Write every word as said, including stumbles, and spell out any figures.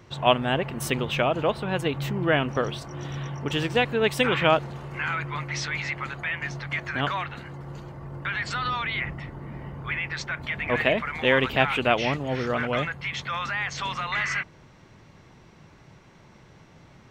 It's automatic and single shot. It also has a two-round burst, which is exactly like single shot. Now it won't be so easy for the bandits to get to nope. the cordon. But it's not over yet. We need to start getting okay, ready for they already captured that one while we were on the way. Teach those assholes a lesson.